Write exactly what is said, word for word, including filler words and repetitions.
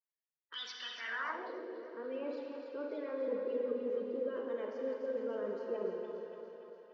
Els catalans, a més, no tenen la opinió positiva en accés dels valencians.